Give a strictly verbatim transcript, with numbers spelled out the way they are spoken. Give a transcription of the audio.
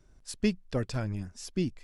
Speak, D'Artagnan, speak.